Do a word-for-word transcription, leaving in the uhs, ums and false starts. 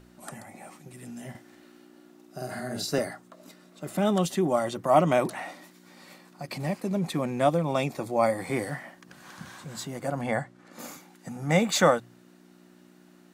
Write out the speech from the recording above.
There we go, if we can get in there. There's there. So I found those two wires, I brought them out. I connected them to another length of wire here. So you can see I got them here. And make sure